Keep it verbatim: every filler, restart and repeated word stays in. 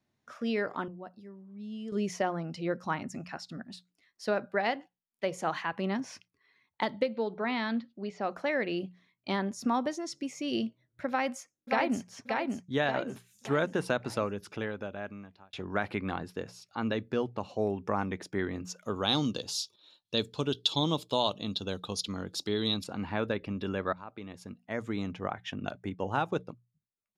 clear on what you're really selling to your clients and customers. So at Bread, they sell happiness. At Big Bold Brand, we sell clarity. And Small Business B C provides guidance. Guidance. Yeah, guidance. Throughout this episode, it's clear that Ed and Natasha recognize this, and they built the whole brand experience around this. They've put a ton of thought into their customer experience and how they can deliver happiness in every interaction that people have with them.